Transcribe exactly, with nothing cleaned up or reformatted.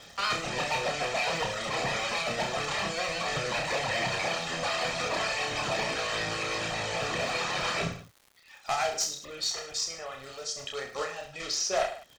Hi, this is Blue Saraceno, and you're listening to a brand new set